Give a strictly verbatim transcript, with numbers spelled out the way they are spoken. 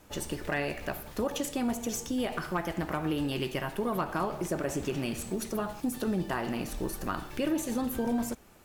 проектов. Творческие мастерские охватят направления литература, вокал, изобразительное искусство, инструментальное искусство. Первый сезон форума